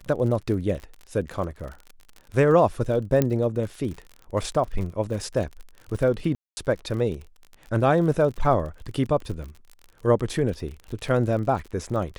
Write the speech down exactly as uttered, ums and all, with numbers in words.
"That will not do yet," said Connachar. "They are off without bending of their feet, or stopping of their step, without heed or respect to me, and I am without power to keep up to them, or opportunity to turn them back this night."